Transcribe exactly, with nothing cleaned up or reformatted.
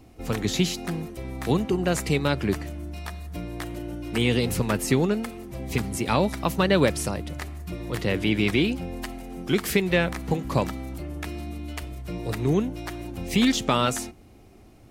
von Geschichten rund um das Thema Glück. Nähere Informationen finden Sie auch auf meiner Webseite unter w w w punkt glückfinder punkt com. Und nun viel Spaß